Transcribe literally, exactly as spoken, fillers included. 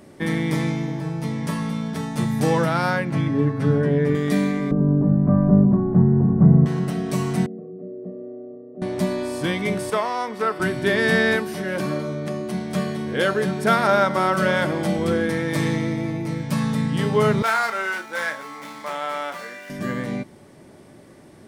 before I needed grace. Singing songs of redemption every time I ran away. You were louder than